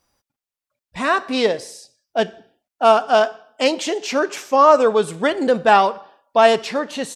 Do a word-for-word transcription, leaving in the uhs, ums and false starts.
Papias, a, a, a ancient church father, was written about by a church historian.